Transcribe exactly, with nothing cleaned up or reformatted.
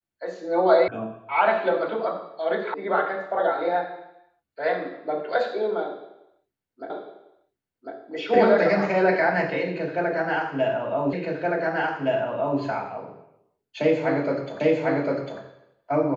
تحس ان هو ايه، اه. عارف لما تبقى قريت تيجي بعد كده تتفرج عليها، فاهم؟ ما بتبقاش ايه، ما ما ما مش هو ايوه، ده انت كان زمان. خيالك عنها كأن كان خيالك عنها احلى او او كان خيالك عنها احلى او اوسع، او شايف حاجات اكتر، شايف حاجات اكتر. او